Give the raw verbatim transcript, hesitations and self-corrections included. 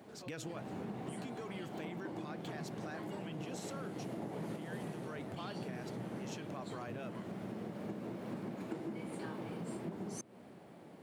Guess what? You can go to your favorite podcast platform and just search Fearing the Break podcast. It should pop right up.